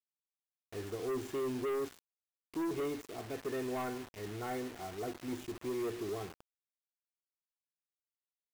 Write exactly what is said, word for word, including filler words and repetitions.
As the old saying goes, two heads are better than one, and nine are likely superior to one.